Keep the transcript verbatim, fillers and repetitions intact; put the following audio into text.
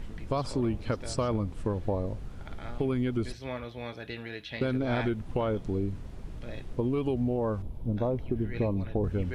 Vasily kept silent for a while, um, pulling at his... This is one of those ones I didn't really change. Then added quietly, but a little more, and I should have really done for him.